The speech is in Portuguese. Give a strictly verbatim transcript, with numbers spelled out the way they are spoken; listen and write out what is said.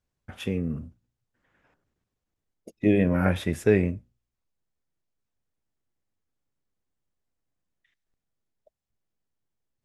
Martin, Steven Martin, isso aí.